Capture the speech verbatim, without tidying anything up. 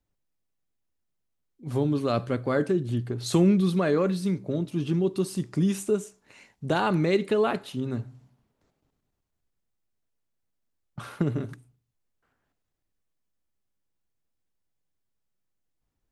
Vamos lá para a quarta dica. Sou um dos maiores encontros de motociclistas da América Latina.